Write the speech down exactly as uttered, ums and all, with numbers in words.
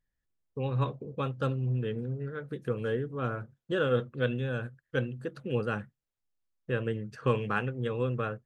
Đúng rồi, họ cũng quan tâm đến các vị tướng đấy, và nhất là đợt gần như là gần kết thúc mùa giải thì là mình thường bán được nhiều hơn, và